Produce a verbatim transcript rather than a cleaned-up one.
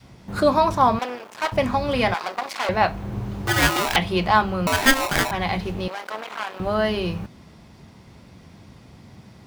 คือห้องซ้อมมันถ้าเป็นห้องเรียนอะมันต้องใช้แบบอาทิตย์อะมึงภายในอาทิตย์นี้มันก็ไม่ทันเว้ย